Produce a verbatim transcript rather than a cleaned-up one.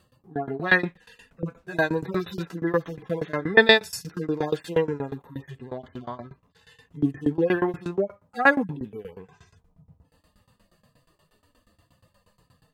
right away. And then this is going to be roughly twenty-five minutes. It's going to be live stream, and then of course you can watch it on YouTube later, which is what I will be doing.